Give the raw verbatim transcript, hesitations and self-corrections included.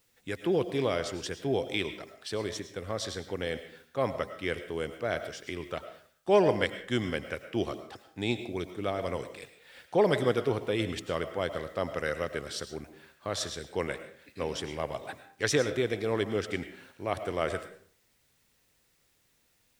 Ja tuo tilaisuus ja tuo ilta, se oli sitten Hassisen koneen comeback-kiertueen päätösilta, kolmekymmentätuhatta, niin kuulit kyllä aivan oikein. kolmekymmentätuhatta ihmistä oli paikalla Tampereen Ratinassa, kun Hassisen kone nousi lavalle. Ja siellä tietenkin oli myöskin lahtelaiset